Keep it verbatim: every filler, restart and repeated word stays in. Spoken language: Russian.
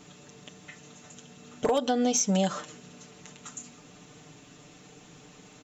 проданный смех